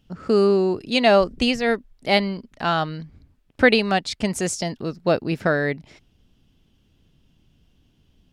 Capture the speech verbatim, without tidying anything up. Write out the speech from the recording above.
who, you know, these are, and um, pretty much consistent with what we've heard.